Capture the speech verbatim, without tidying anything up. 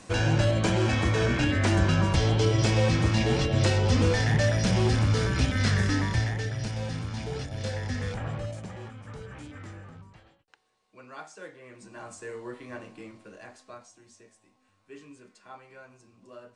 When Rockstar Games announced they were working on a game for the Xbox three sixty, visions of Tommy guns and blood